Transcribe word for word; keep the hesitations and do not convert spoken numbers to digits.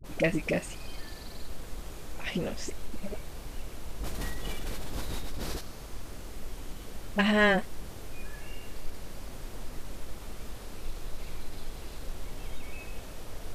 Casi, casi. Ay, no sé. Ajá.